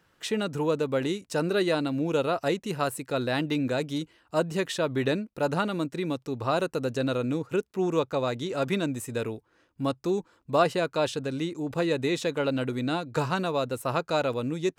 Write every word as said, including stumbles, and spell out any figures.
ದಕ್ಷಿಣ ಧ್ರುವದ ಬಳಿ ಚಂದ್ರಯಾನ ಮೂರರ ಐತಿಹಾಸಿಕ ಲ್ಯಾಂಡಿಂಗ್ಗಾಗಿ ಅಧ್ಯಕ್ಷ ಬಿಡೆನ್ ಪ್ರಧಾನಮಂತ್ರಿ ಮತ್ತು ಭಾರತದ ಜನರನ್ನು ಹೃತ್ಪೂರ್ವಕವಾಗಿ ಅಭಿನಂದಿಸಿದರು ಮತ್ತು ಬಾಹ್ಯಾಕಾಶದಲ್ಲಿ ಉಭಯ ದೇಶಗಳ ನಡುವಿನ ಘಹನವಾದ ಸಹಕಾರವನ್ನು ಎತ್ತಿ